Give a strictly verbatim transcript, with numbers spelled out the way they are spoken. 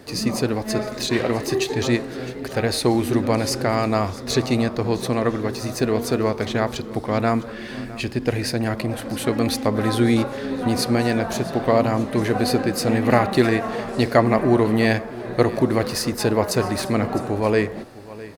tisíc dvacet tři a dvacet čtyři, které jsou zhruba dneska na třetině toho, co na rok dva tisíce dvacet dva, takže já předpokládám, že ty trhy se nějakým způsobem stabilizují, nicméně nepředpokládám to, že by se ty ceny vrátily někam na úrovně roku dva tisíce dvacet, když jsme nakupovali